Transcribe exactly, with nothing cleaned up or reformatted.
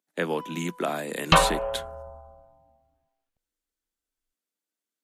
af vort ligeblege ansigt.